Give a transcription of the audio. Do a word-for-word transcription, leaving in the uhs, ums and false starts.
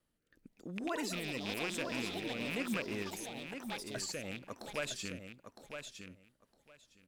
What is an enigma? What does that mean? An enigma is, enigma is a saying, a question, a question, a question.